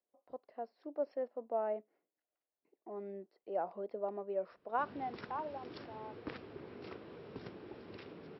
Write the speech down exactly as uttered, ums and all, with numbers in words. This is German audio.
Podcast Supercell vorbei. Und ja, heute war mal wieder Sprachenlernen Tag am Start.